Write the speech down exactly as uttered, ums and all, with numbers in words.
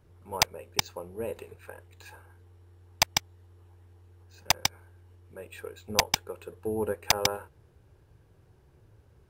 Might make this one red, in fact. So make sure it's not got a border colour.